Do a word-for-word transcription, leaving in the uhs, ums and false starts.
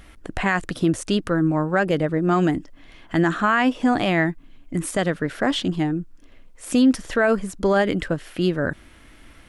The path became steeper and more rugged every moment, and the high hill air, instead of refreshing him, seemed to throw his blood into a fever.